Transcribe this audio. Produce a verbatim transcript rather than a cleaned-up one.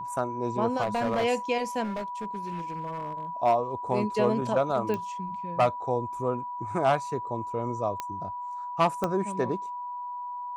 Sen Necmi Valla ben parçalarsın. dayak yersem bak çok üzülürüm ha. Abi o Benim canım kontrollü canım. tatlıdır çünkü. Bak kontrol her şey kontrolümüz altında. Haftada üç Tamam. dedik.